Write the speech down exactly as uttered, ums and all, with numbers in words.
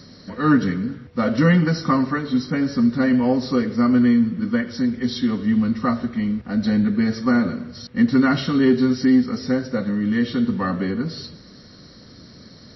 urging that during this conference you spend some time also examining the vexing issue of human trafficking and gender-based violence. International agencies assess that in relation to Barbados,